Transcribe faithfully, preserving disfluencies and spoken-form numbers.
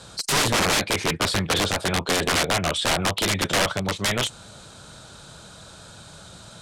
Sí, es verdad que ciertas empresas hacen lo que les da la gana, o sea, no quieren que trabajemos menos,